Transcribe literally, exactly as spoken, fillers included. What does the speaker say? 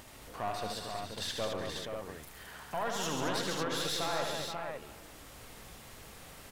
process of discovery. Ours is a risk-averse society.